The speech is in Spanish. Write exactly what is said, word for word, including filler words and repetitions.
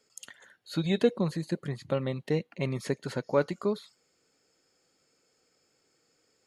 Su dieta consiste principalmente en insectos acuáticos.